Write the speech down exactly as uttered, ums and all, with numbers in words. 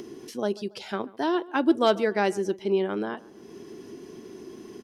like you count that? I would love your guys' opinion on that.